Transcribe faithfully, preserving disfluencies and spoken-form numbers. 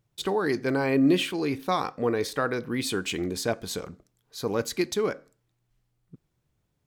story than I initially thought when I started researching this episode. So let's get to it.